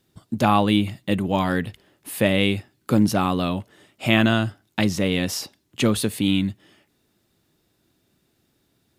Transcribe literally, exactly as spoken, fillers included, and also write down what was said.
Dolly, Edouard, Faye, Gonzalo, Hannah, Isaias, Josephine,